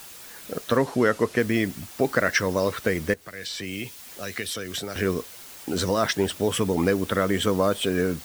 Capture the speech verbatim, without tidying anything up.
trochu ako keby pokračoval v tej depresii, aj keď sa ju snažil zvláštnym spôsobom neutralizovať